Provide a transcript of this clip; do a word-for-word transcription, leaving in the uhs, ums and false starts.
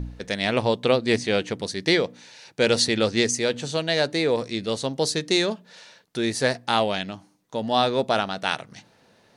que tenían los otros dieciocho positivos. Pero si los dieciocho son negativos y dos son positivos, tú dices, ah, bueno, ¿cómo hago para matarme?